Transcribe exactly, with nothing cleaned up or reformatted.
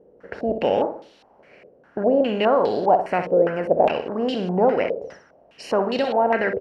people, we know what suffering is about. We know it. So we don't want other